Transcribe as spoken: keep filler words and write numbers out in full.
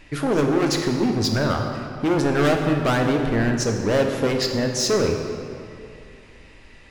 Before the words could leave his mouth, he was interrupted by the appearance of red-faced Ned Silly.